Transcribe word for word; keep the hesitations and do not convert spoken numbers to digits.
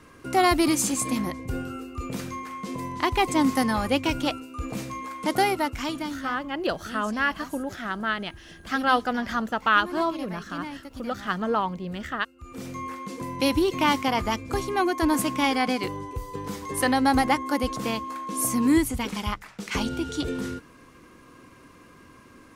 トラベルシステム。赤ちゃんとのお出かけ。例えば階段ค่ะงั้นเดี๋ยวคราวหน้าถ้าคุณลูกค้ามาเนี่ยทางเรากำลังทำสปาเพิ่มอยู่นะคะคุณลูกค้ามาลองดีไหมคะベビーカーから抱っこ紐ごと乗せ替えられる。そのまま抱っこできてスムーズだから快適。